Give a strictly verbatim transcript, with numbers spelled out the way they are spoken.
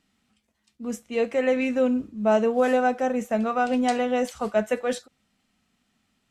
Guztiok elebidun, badugu elebakar izango bagina legez jokatzeko eskubidea.